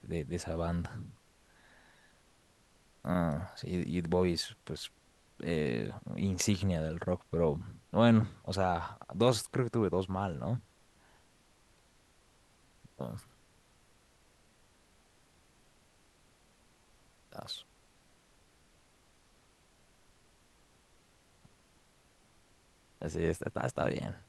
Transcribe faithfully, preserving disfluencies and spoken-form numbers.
de, de esa banda. Ah, sí, It Boys, pues, eh, insignia del rock, pero bueno, o sea, dos, creo que tuve dos mal, ¿no? Dos. Dos. Así está, está, está bien.